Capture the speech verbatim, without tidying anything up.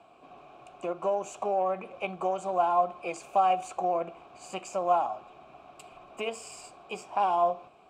Their goals scored and goals allowed is five scored, six allowed. This is how